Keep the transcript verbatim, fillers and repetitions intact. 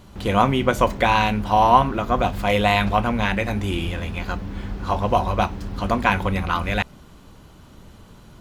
เขียนว่ามีประสบการณ์พร้อมแล้วก็แบบไฟแรงพร้อมทำงานได้ทันทีอะไรเงี้ยครับเขาก็บอกว่าแบบเขาต้องการคนอย่างเราเนี่ยแหละ